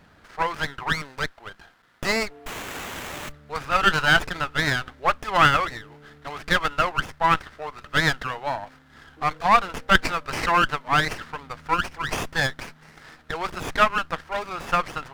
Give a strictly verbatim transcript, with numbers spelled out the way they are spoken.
frozen green liquid. D was noted as asking the van, "What do I owe you?" and was given no response before the van drove off. Upon inspection of the shards of ice from the first three sticks, it was discovered that the frozen substance